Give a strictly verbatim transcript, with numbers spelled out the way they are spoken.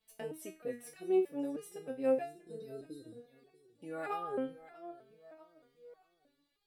and secrets coming from the wisdom of yoga. You are on.